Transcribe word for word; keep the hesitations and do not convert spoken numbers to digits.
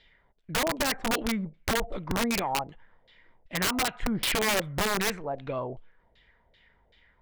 Going back to what we both agreed on, and I'm not too sure if Boone is let go,